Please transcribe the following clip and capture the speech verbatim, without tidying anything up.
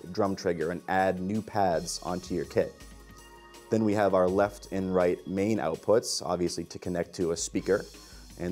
drum trigger and add new pads onto your kit. Then we have our left and right main outputs, obviously to connect to a speaker.